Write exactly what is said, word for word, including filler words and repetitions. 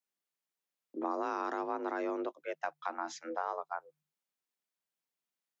Бала Араван райондук жатаканасында алган.